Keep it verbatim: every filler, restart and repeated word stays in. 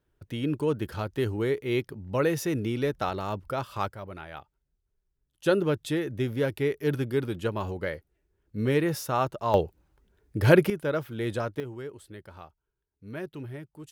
خواتین کو دکھاتے ہوئے ایک بڑے سے نیلے تالاب کا خاکہ بنایا۔ چند بچے دیویا کے ارد گرد جمع ہو گئے۔ میرے ساتھ آؤ، گھر کی طرف لے جاتے ہوئے اس نے کہا، میں تمہیں کچھ